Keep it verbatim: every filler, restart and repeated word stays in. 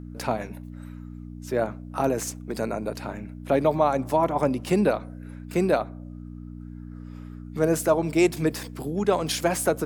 teilen. Dass wir alles miteinander teilen. Vielleicht nochmal ein Wort auch an die Kinder. Kinder, wenn es darum geht, mit Bruder und Schwester zu